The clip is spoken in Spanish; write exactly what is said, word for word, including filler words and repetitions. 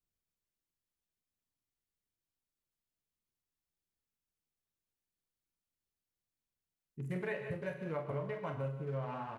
¿Y siempre, siempre has ido a Colombia cuando has ido a,